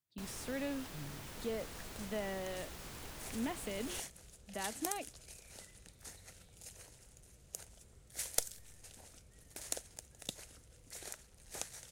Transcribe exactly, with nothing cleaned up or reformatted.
you sort of get the message that's night.